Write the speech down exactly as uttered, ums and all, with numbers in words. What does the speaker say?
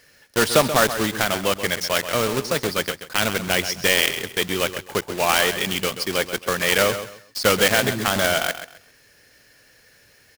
There are some parts where you kind of look and it's like, oh, it looks like it was like a kind of a nice day if they do like a quick wide and you don't see like the tornado. So they had to kind of